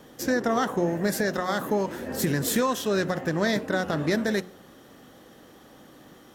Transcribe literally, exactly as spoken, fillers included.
Meses de trabajo, meses de trabajo silencioso de parte nuestra, también del